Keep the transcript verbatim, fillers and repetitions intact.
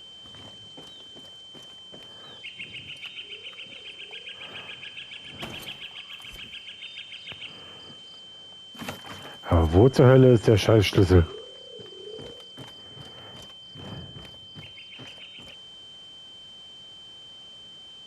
Aber wo zur Hölle ist der Scheißschlüssel?